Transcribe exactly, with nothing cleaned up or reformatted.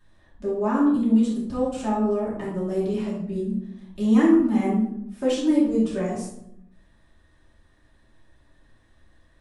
the one in which the tall traveler and the lady had been, a young man, fashionably dressed,